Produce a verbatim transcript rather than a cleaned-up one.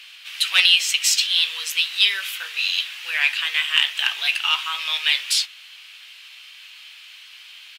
twenty sixteen was the year for me where I kind of had that, like, aha moment.